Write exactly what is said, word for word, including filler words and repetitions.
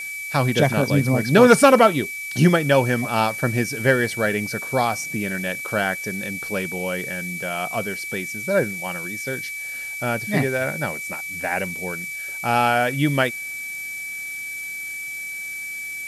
how he does Jeff not like sports. No, that's not about you. You might know him uh, from his various writings across the internet, Cracked and, and Playboy and uh, other spaces that I didn't want to research uh, to figure yeah. that out. No, it's not that important. Uh, you might